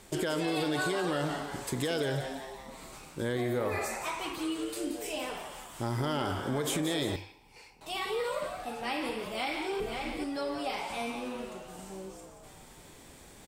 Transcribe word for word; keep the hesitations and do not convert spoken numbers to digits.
Just gotta move in the camera together. There you go. First epic YouTube channel. Uh huh. And what's your name? Daniel. And my name is Andrew. Andrew know me at Andrew.